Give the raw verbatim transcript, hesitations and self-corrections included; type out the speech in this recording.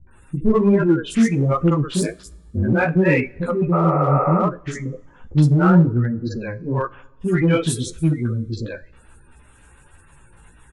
before we entered the treaty on October sixth, and that day, coming by another treatment was nine grams a day, or three doses of three grams a day.